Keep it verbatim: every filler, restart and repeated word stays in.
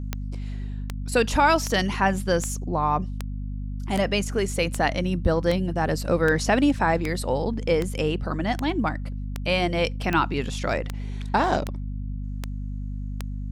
So Charleston has this law, and it basically states that any building that is over seventy-five years old is a permanent landmark, and it cannot be destroyed. Oh.